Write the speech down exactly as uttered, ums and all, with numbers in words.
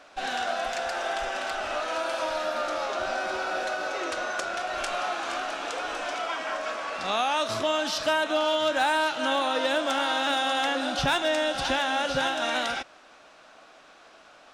خوش قد و رعنای من کمت کردم